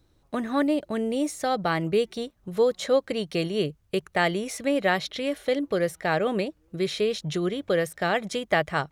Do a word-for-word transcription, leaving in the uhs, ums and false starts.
उन्होंने उन्नीस सौ बानवे की वो छोकरी के लिए इकतालीसवें राष्ट्रीय फिल्म पुरस्कारों में विशेष जूरी पुरस्कार जीता था।